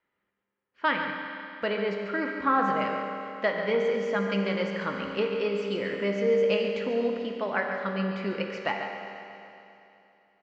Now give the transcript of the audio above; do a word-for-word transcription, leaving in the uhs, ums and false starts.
Fine. But it is proof positive that this is something that is coming. It is here. This is a tool people are coming to expect.